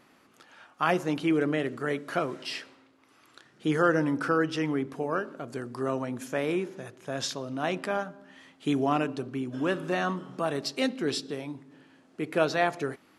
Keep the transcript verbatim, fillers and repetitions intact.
I think he would have made a great coach. He heard an encouraging report of their growing faith at Thessalonica. He wanted to be with them, but it's interesting because after